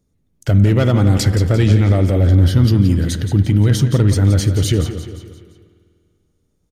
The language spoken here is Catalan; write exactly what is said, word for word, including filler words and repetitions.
També va demanar al secretari general de les Nacions Unides que continués supervisant la situació.